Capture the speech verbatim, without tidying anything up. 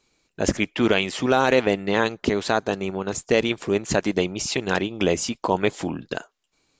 La scrittura insulare venne anche usata nei monasteri influenzati dai missionari inglesi come Fulda.